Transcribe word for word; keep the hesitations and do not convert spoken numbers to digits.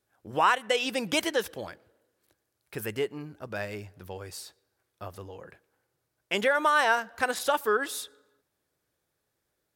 Why did they even get to this point? Because they didn't obey the voice of the Lord. And Jeremiah kind of suffers